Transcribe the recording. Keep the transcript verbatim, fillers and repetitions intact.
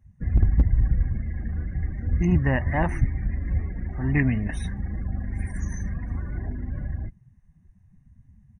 E D F Luminous.